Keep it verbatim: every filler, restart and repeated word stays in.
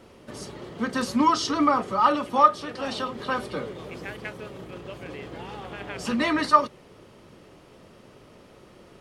wird es nur schlimmer für alle fortschrittlicheren Kräfte. Es sind nämlich auch